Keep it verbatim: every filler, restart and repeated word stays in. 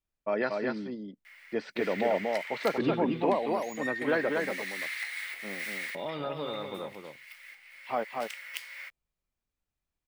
安いですけども、おそらく日本とは同じぐらいだと思います。ああ、なるほどなるほど。はいはい。